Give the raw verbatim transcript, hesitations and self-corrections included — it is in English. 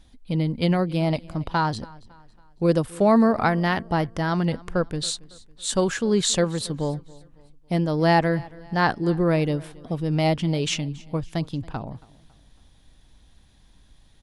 in an inorganic composite, where the former are not by dominant purpose socially serviceable, and the latter not liberative of imagination or thinking power.